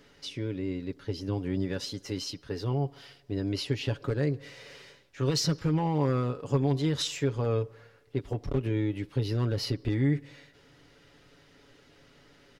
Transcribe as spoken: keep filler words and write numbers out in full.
Messieurs les, les présidents de l'université ici présents, mesdames, messieurs, chers collègues, je voudrais simplement euh, rebondir sur euh, les propos du, du président de la C P U.